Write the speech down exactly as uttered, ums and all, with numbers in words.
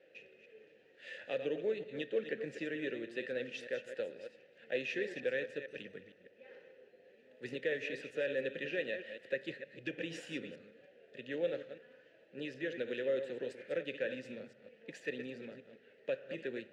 А другой не только консервируется экономическая отсталость, а еще и собирается прибыль. Возникающее социальное напряжение в таких депрессивных регионах неизбежно выливаются в рост радикализма, экстремизма, подпитывает